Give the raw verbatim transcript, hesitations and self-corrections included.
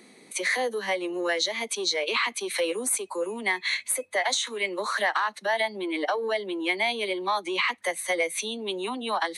اتخاذها لمواجهة جائحة فيروس كورونا ست أشهر أخرى اعتبارا من الأول من يناير الماضي حتى الثلاثين من يونيو